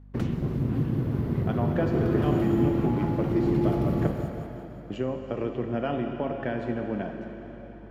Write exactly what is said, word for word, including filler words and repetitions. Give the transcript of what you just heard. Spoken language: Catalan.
En el cas que finalment no puguin participar per cap major, es retornarà l'import que hagin abonat.